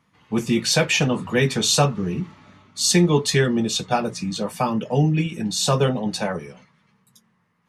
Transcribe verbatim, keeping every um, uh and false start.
With the exception of Greater Sudbury, single-tier municipalities are found only in southern Ontario.